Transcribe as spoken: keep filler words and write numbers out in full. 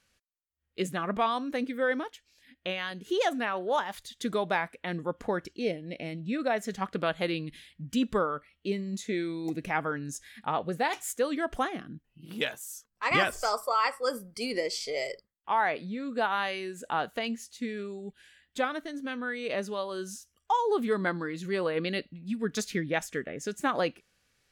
is not a bomb, thank you very much. And he has now left to go back and report in, and you guys had talked about heading deeper into the caverns. Uh, was that still your plan? Yes. I got yes. spell slots. Let's do this shit. All right, you guys, uh, thanks to Jonathan's memory as well as all of your memories, really. I mean, it, you were just here yesterday, so it's not like